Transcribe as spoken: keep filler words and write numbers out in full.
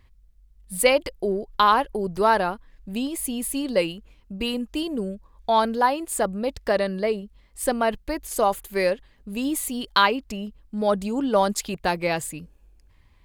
Z O R O ਦੁਆਰਾ ਵੀ ਸੀ ਸੀ ਲਈ ਬੇਨਤੀ ਨੂੰ ਔਨਲਾਈਨ ਸਬਮਿਟ ਕਰਨ ਲਈ ਸਮਰਪਿਤ software we C I T module launch ਕੀਤਾ ਗਿਆ ਸੀ।